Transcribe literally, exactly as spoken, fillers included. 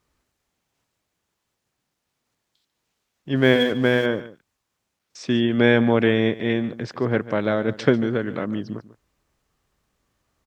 Y me, me, sí, me demoré en escoger palabra, entonces me salió la misma.